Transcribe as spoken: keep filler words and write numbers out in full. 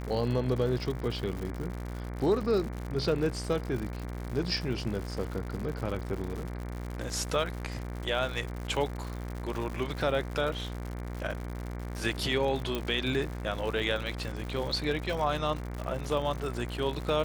O anlamda bence çok başarılıydı. Bu arada mesela Ned Stark dedik. Ne düşünüyorsun Ned Stark hakkında karakter olarak? Ned Stark yani çok gururlu bir karakter. Yani zeki olduğu belli. Yani oraya gelmek için zeki olması gerekiyor ama aynı an, aynı zamanda zeki olduğu kadar